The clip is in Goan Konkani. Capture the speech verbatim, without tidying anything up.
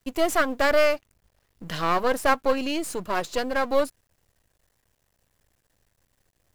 कितें सांगता रे? धा वर्सां पयलीं सुभाषचंद्र बोस